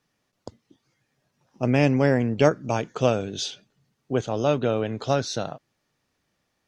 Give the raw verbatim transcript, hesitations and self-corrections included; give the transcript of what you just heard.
A man wearing dirt bike clothes with a logo in closeup.